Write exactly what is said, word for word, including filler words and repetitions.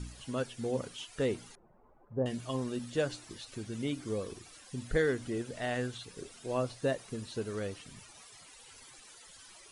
There's much more at stake than only justice to the Negro, imperative as was that consideration.